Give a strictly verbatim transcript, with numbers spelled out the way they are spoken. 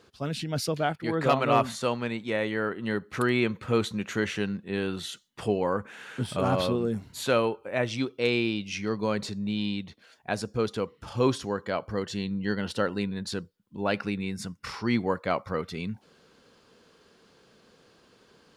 replenishing myself afterwards. You're coming off so many. Yeah, your your pre and post nutrition is poor. Absolutely. Um, so as you age, you're going to need, as opposed to a post workout protein, you're going to start leaning into likely needing some pre workout protein.